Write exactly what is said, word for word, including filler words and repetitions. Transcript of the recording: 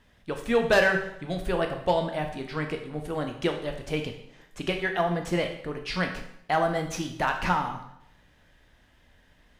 You'll feel better. You won't feel like a bum after you drink it. You won't feel any guilt after taking it. To get your Element today, go to drink element dot com.